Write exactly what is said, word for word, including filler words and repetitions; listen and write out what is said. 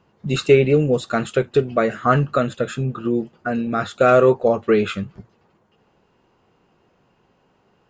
The stadium was constructed by Hunt Construction Group and Mascaro Corporation.